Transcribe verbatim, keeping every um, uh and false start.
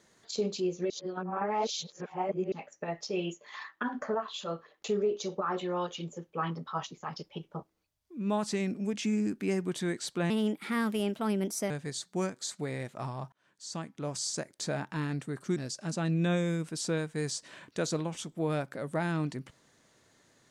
Opportunities regional and narrations of leading expertise and collateral to reach a wider audience of blind and partially sighted people. Martin, would you be able to explain how the employment service works with our sight loss sector and recruiters, as I know the service does a lot of work around employment?